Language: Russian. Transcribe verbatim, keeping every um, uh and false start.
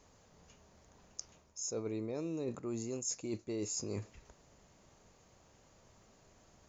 современные грузинские песни